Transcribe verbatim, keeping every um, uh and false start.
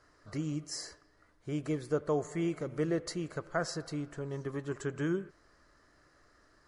deeds. He gives the tawfiq, ability, capacity to an individual to do.